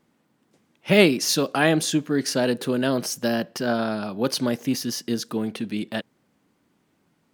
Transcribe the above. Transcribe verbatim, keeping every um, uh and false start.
Hey, so I am super excited to announce that uh, What's My Thesis is going to be at